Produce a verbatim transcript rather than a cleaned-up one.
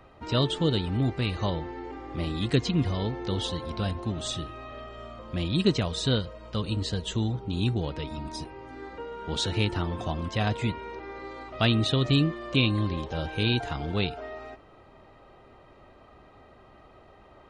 交错的荧幕背后，每一个镜头都是一段故事，每一个角色都映射出你我的影子。我是黑糖黄家俊，欢迎收听电影里的黑糖味。